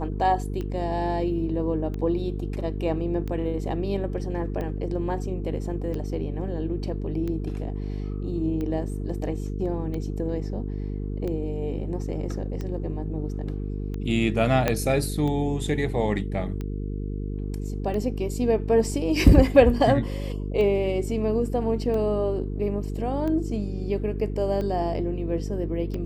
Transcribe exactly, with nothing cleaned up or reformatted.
fantástica y luego la política, que a mí me parece, a mí en lo personal para, es lo más interesante de la serie, ¿no? La lucha política y las, las traiciones y todo eso. Eh, no sé, eso, eso es lo que más me gusta a mí. Y Dana, ¿esta es su serie favorita? Sí, parece que sí, pero sí, de verdad, eh, sí me gusta mucho Game of Thrones y yo creo que todo la, el universo de Breaking